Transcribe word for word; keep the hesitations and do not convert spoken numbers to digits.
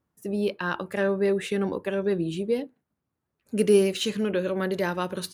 a okrajově už jenom okrajově výživě, kdy všechno dohromady dává prostě